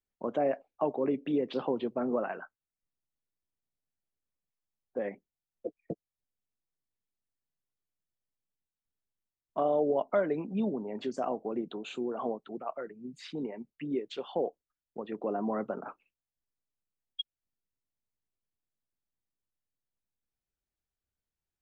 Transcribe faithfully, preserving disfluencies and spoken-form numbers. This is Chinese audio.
我在奥国立毕业之后就搬过来了。对，呃，我二零一五年就在奥国立读书，然后我读到二零一七年毕业之后，我就过来墨尔本了。